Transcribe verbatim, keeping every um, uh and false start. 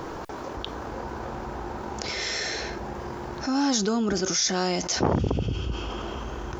Ваш дом разрушает.